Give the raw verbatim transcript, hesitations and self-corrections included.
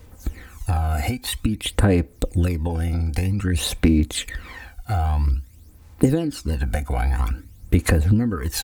uh, hate speech type labeling, dangerous speech, um, events that have been going on. Because remember, it's